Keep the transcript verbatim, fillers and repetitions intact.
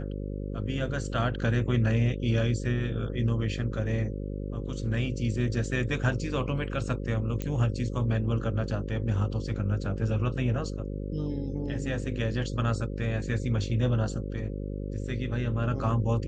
अभी अगर स्टार्ट करे कोई नए एआई से इनोवेशन करें और कुछ नई चीजें, जैसे देख हर चीज ऑटोमेट कर सकते हैं हम लोग, क्यों हर चीज को मैनुअल करना चाहते हैं, अपने हाथों से करना चाहते हैं, जरूरत नहीं है ना उसका। हम्म, ऐसे हम्म, ऐसे गैजेट्स बना सकते हैं, ऐसी ऐसी मशीनें बना सकते हैं जिससे कि भाई हमारा काम हम्म, बहुत